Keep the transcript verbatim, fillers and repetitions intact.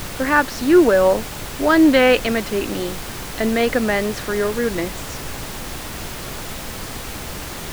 Perhaps you will, one day, imitate me, and make amends for your rudeness.